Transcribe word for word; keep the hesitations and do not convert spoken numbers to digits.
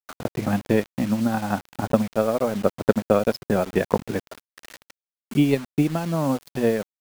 prácticamente en un atomizador o en dos atomizadores se te va el día completo. Y encima nos, eh,